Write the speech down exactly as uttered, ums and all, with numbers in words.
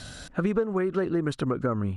Have you been worried lately, Mister Montgomery?